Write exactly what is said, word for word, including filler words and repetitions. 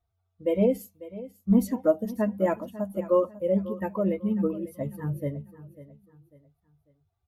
Berez, berez, meza protestanteak ospatzeko eraikitako lehenengo eliza izan zen.